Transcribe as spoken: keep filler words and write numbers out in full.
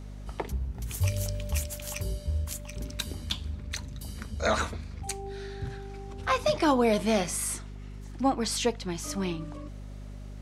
Ugh. I think I'll wear this. Won't restrict my swing.